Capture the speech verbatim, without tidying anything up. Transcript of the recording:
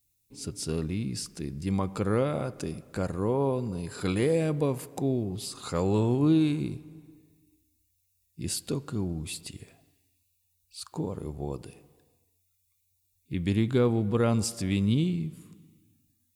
Социалисты, демократы, короны, хлеба вкус, халвы. Исток и устье, скоры воды. И берега в убранстве нив,